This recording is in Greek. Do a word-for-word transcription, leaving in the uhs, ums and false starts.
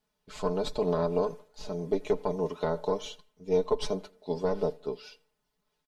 Οι φωνές των άλλων, σαν μπήκε ο Πανουργάκος, διέκοψαν την κουβέντα τους.